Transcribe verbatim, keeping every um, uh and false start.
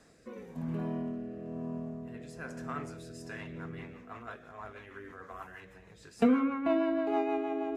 And it just has tons of sustain. I mean, I'm not, I don't have any reverb on or anything. It's just...